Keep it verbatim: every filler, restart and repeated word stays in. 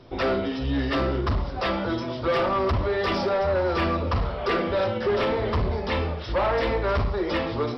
Many years in starvation, and I can't find a thing for